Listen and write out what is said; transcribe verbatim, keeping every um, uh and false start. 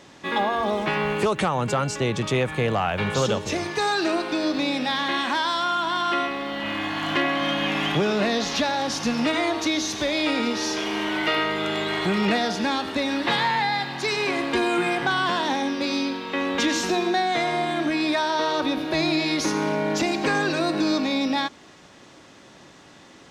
Oh. Phil Collins on stage at J F K Live in Philadelphia. So take a look at me now. Well, there's just an empty space, and there's nothing left here to remind me. Just the memory of your face. Take a look at me now.